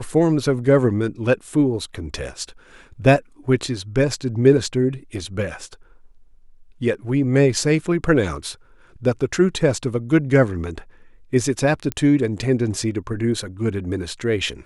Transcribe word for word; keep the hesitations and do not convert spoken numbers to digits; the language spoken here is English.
forms of government let fools contest. That which is best administered is best. Yet we may safely pronounce that the true test of a good government is its aptitude and tendency to produce a good administration.